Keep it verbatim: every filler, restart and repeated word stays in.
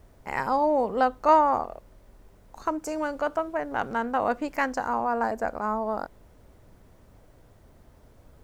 แล้วแล้วก็ความจริงมันก็ต้องเป็นแบบนั้นแต่ว่าพี่กันจะเอาอะไรจากเราอะ